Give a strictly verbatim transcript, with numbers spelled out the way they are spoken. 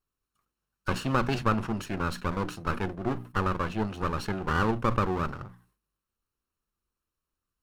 Així mateix van funcionar escalops d'aquest grup a les regions de la selva alta peruana.